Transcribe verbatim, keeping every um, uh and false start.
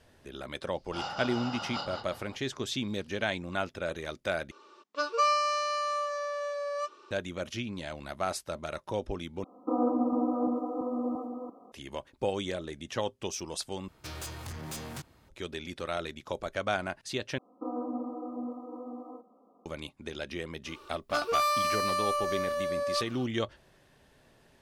della metropoli. Alle undici Papa Francesco si immergerà in un'altra realtà di, di Varginha, una vasta baraccopoli bonativo. Poi alle diciotto sullo sfondo del litorale di Copacabana si accendono giovani della G M G al Papa. Il giorno dopo, venerdì ventisei luglio,